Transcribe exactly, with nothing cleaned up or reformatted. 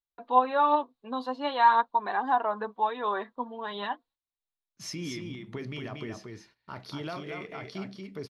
Pollo, no sé si allá comerán jarrón de pollo o es común allá. Sí, pues mira, pues aquí, el, a- eh, aquí, pues